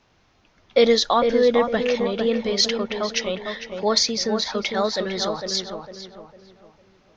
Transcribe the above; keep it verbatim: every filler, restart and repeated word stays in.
It is operated by Canadian-based hotel chain Four Seasons Hotels and Resorts.